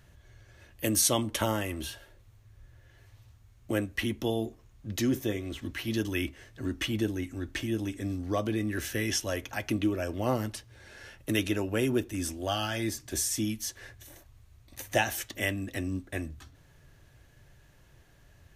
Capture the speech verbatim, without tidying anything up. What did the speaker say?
And sometimes when people do things repeatedly and repeatedly and repeatedly and rub it in your face like, I can do what I want, and they get away with these lies, deceits, theft, and and and